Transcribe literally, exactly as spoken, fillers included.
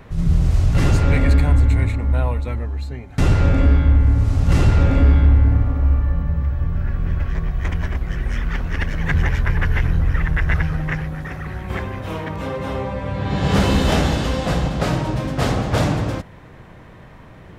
It's the biggest concentration of mallards I've ever seen.